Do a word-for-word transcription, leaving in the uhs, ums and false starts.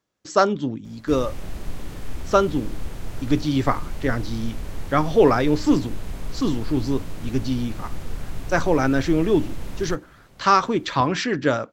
三组一个三组一个记忆法这样记忆，然后后来用四组四组数字一个记忆法，再后来呢是用六组，就是他会尝试着